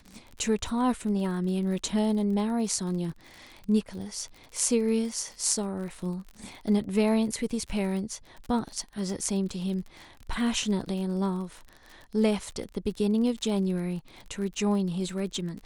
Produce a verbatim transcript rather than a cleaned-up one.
to retire from the army and return and marry Sonia. Nicholas, serious, sorrowful, and at variance with his parents, but, as it seemed to him, passionately in love, left at the beginning of January to rejoin his regiment.